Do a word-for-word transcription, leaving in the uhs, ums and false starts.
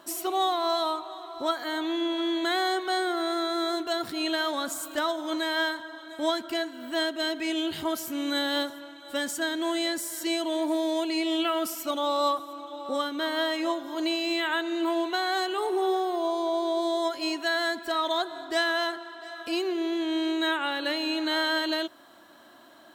أسرى وأما من بخل واستغنى وكذب بالحسنى فسنيسره للعسرى وما يغني عنه ماله إذا تردى إن علينا